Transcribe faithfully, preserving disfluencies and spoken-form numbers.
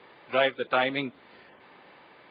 drive the timing.